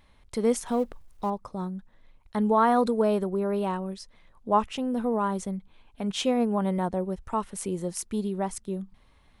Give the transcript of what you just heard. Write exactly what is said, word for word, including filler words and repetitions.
To this hope all clung, and whiled away the weary hours, watching the horizon and cheering one another with prophecies of speedy rescue.